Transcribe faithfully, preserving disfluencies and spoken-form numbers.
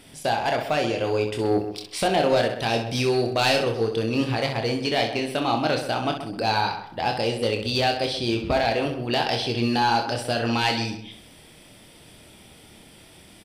sa Arafa ya rawaito. Sanarwar ta biyo bayan rahotannin hare-haren jiragen sama marasa matuƙa da aka yi zargi ya kashe fararen hula ashirin na ƙasar Mali.